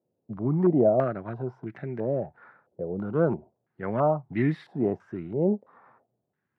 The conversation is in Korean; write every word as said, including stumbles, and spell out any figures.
뭔 일이야 라고 하셨을 텐데 네, 오늘은 영화 밀수에 쓰인